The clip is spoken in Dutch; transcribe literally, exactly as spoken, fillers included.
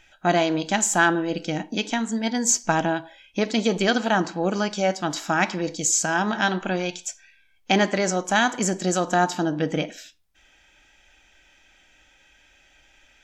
waar je mee kan samenwerken. Je kan met hen sparren. Je hebt een gedeelde verantwoordelijkheid, want vaak werk je samen aan een project. En het resultaat is het resultaat van het bedrijf.